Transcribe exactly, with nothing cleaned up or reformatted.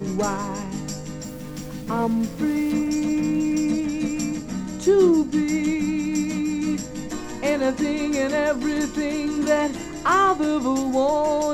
Why I'm free to be anything and everything that I've ever wanted.